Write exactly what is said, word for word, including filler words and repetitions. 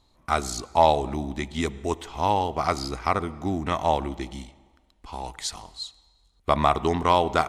از آلودگی بت‌ها و از هر گونه آلودگی پاک ساز و مردم را